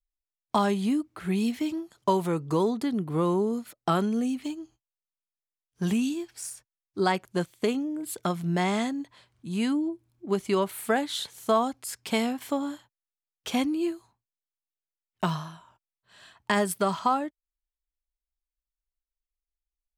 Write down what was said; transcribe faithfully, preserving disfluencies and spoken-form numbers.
Are you grieving over Golden Grove unleaving? Leaves, like the things of man, you with your fresh thoughts care for? Can you? Ah, as the heart